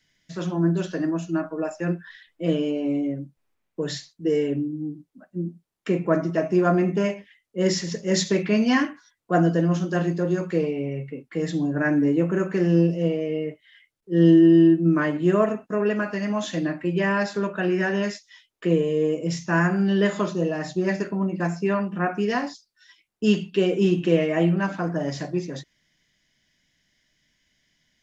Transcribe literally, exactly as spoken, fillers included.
En estos momentos tenemos una población eh, pues de, que cuantitativamente es, es pequeña cuando tenemos un territorio que, que, que es muy grande. Yo creo que el, eh, el mayor problema tenemos en aquellas localidades que están lejos de las vías de comunicación rápidas y que, y que hay una falta de servicios.